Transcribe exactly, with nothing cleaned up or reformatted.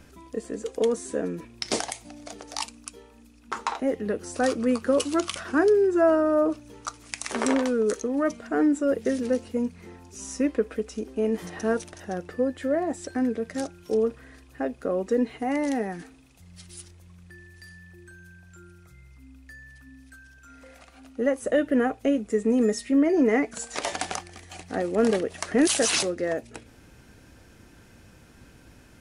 This is awesome. It looks like we got Rapunzel. Ooh, Rapunzel is looking super pretty in her purple dress, and look at all her golden hair. Let's open up a Disney Mystery Mini next. I wonder which princess we'll get.